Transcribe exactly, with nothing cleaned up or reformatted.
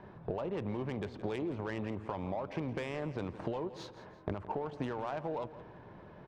lighted moving displays ranging from marching bands and floats, and of course the arrival of